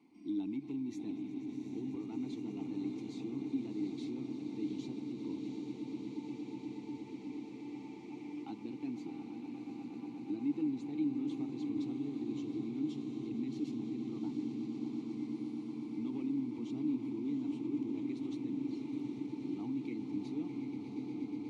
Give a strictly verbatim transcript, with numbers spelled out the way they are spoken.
La nit del misteri, un programa sobre la realització i la direcció de Josep Picó. Advertència. La nit del misteri no es fa responsable de les opinions emeses en aquest programa. No volem imposar ni influir en absolut d'aquests temes. L'única intenció